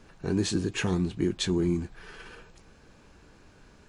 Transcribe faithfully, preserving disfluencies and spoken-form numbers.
and this is the trans between